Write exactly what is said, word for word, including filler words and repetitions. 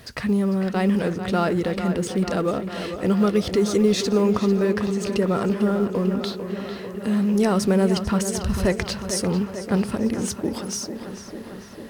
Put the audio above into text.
Das kann ja mal reinhören. Also klar, jeder kennt das Lied, aber wer nochmal richtig in die Stimmung kommen will, kann sich das Lied ja mal anhören. Und ähm, ja, aus meiner Sicht passt es perfekt zum Anfang dieses Buches.